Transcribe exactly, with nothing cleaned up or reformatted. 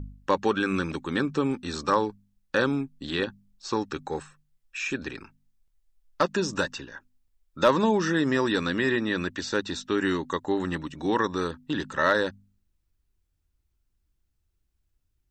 По подлинным документам издал М Е Салтыков-Щедрин. От издателя. Давно уже имел я намерение написать историю какого-нибудь города или края,